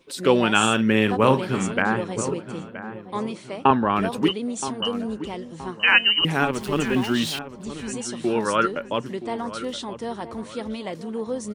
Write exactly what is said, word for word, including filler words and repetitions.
What's going Néas, on, man? pas pour les Welcome raisons qu'il back. aurait souhaitées. Welcome back. En effet, En Ron, it's lors de we. l'émission dominicale vingt, We have a tous ton les of injuries. dimanches, diffusée sur go over a France lot, deux, a lot of le people. talentueux chanteur a confirmé la douloureuse